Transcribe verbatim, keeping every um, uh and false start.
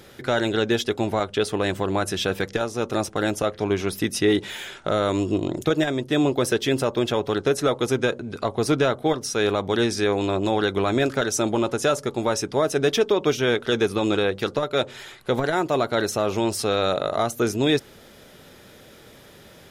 care îngrădește cumva accesul la informație și afectează transparența actului justiției. Tot ne amintim, în consecință, atunci autoritățile au căzut de, au căzut de acord să elaboreze un nou regulament care să îmbunătățească cumva situația. De ce totuși credeți, domnule Cheltoacă, că varianta la care s-a ajuns astăzi nu este